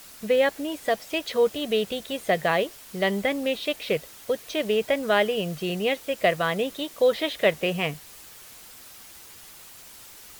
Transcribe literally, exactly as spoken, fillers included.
वे अपनी सबसे छोटी बेटी की सगाई लंदन में शिक्षित, उच्च वेतन वाले इंजीनियर से करवाने की कोशिश करते हैं।